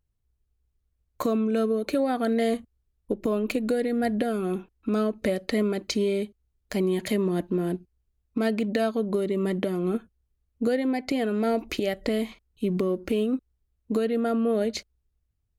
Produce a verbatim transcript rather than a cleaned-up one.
Kom lobo ki wokone opong ki godi madongo ma opete ma tye ka nyike motmot ma gidoko godi madongo, godi matino ma opyete i bor piny, godi ma mwoc.